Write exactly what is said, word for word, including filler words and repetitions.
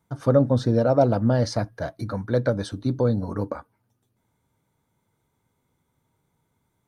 fueron consideradas las más exactas y completas de su tipo en Europa.